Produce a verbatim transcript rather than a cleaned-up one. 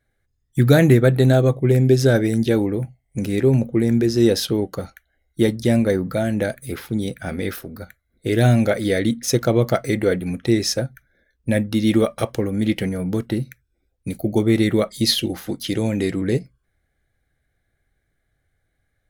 Uganda ebadde n'abakulembeze ab'enjawulo ng'era omukulembeze eyasooka yajja nga Uganda efunye ameefuga era nga yali Ssekabaka Edward Muteesa n'addirirwa Apollo Milton Obote ne kugobererwa Yusufu Kironde Lule